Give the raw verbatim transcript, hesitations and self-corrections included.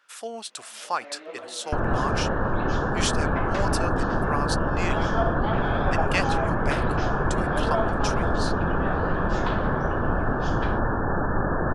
Forced to fight in a salt marsh, you should have water and grass near you, and get your back to a clump of trees.